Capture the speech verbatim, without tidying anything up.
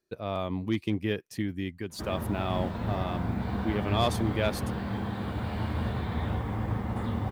um, we can get to the good stuff now. Um, we have an awesome guest